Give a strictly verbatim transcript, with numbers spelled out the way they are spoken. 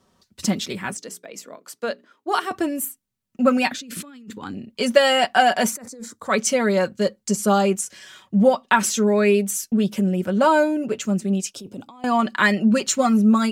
potentially hazardous space rocks. But what happens when we actually find one? Is there a, a set of criteria that decides what asteroids we can leave alone, which ones we need to keep an eye on, and which ones might